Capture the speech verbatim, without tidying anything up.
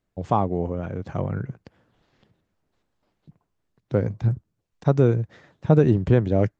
从法国回来的台湾人。对他他的他的影片比较